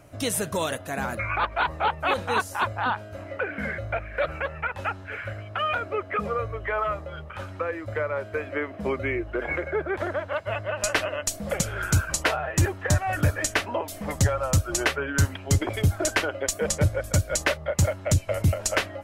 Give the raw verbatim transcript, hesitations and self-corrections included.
Queres agora, caralho? Foda-se. Ah, tô cabrão do caralho. Daí o caralho, estás bem fodido. Ai, o caralho, é nesse louco do caralho, estás bem fodido.